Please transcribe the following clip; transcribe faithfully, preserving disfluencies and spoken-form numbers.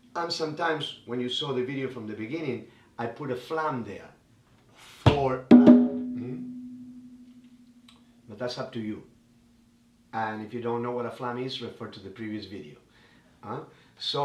And sometimes when you saw the video from the beginning, I put a flam there for, mm, but that's up to you. And if you don't know what a flam is, refer to the previous video. Huh? So